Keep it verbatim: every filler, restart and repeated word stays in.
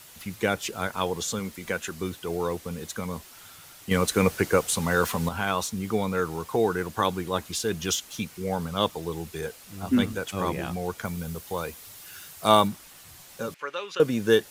if you've got, I, I would assume if you've got your booth door open, it's going to, you know, it's going to pick up some air from the house, and you go in there to record, it'll probably, like you said, just keep warming up a little bit. Mm-hmm. I think that's probably oh, yeah. more coming into play. Um, uh, for those of you that